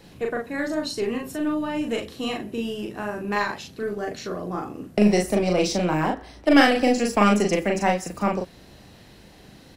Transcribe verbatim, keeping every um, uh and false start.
It prepares our students in a way that can't be uh, matched through lecture alone. In this simulation lab, the mannequins respond to different types of complications.